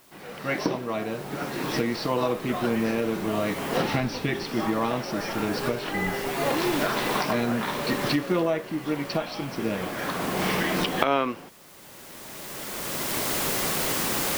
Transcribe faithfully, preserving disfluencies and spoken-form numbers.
Great songwriter, so you saw a lot of people in there that were like transfixed with your answers to those questions. And do, do you feel like you've really touched them today? Um,